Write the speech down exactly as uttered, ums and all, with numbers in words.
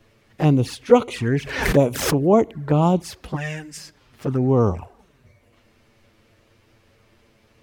and the structures that thwart God's plans for the world.